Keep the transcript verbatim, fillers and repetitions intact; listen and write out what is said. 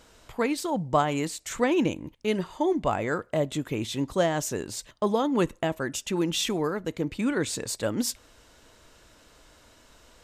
appraisal bias training in homebuyer education classes, along with efforts to ensure the computer systems